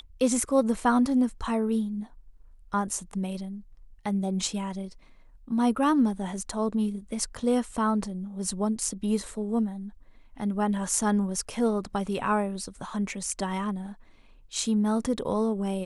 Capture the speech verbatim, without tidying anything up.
"It is called the Fountain of Pirene," answered the maiden, and then she added, "My grandmother has told me that this clear fountain was once a beautiful woman, and when her son was killed by the arrows of the huntress Diana, she melted all away